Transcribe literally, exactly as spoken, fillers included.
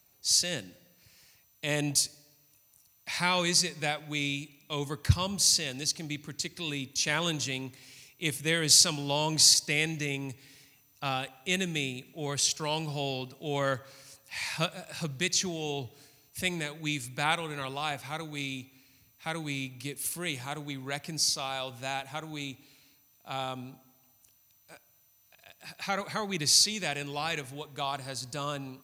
sin. And how is it that we overcome sin? This can be particularly challenging if there is some long-standing uh, enemy or stronghold or ha- habitual thing that we've battled in our life. How do we, how do we get free? How do we reconcile that? How do we, um, how do, how are we to see that in light of what God has done